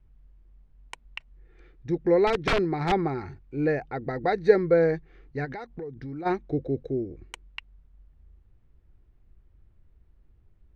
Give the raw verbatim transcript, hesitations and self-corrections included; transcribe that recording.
Dukplɔla John Mahama le agbagba dzem be yeagakplɔ du la kokoko.